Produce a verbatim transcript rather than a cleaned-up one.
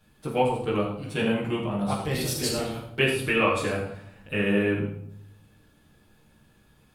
til forsvarsspiller mm. til en anden klub, Anders. Og bedste spiller. Bedste spiller også, ja. Øh,